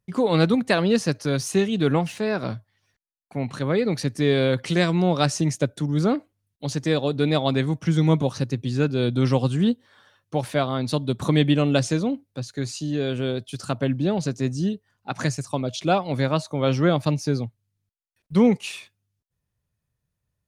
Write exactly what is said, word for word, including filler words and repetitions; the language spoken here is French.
Nico, on a donc terminé cette euh, série de l'enfer qu'on prévoyait. Donc, c'était euh, Clermont Racing Stade Toulousain. On s'était re- donné rendez-vous plus ou moins pour cet épisode euh, d'aujourd'hui pour faire hein, une sorte de premier bilan de la saison. Parce que si euh, je, tu te rappelles bien, on s'était dit, après ces trois matchs-là, on verra ce qu'on va jouer en fin de saison. Donc,